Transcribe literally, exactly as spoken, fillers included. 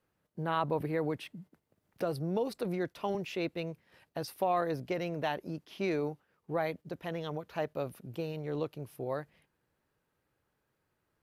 knob over here, which does most of your tone shaping as far as getting that E Q, right, depending on what type of gain you're looking for.